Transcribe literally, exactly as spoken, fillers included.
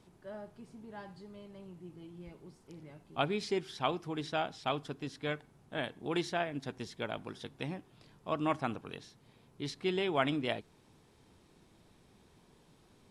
किसी भी राज्य में नहीं दी गई है उस एरिया की? अभी सिर्फ south Orissa, south Chhattisgarh, Orissa and Chhattisgarh आप बोल सकते हैं, और नॉर्थ आंध्र प्रदेश, इसके लिए वार्निंग दिया है।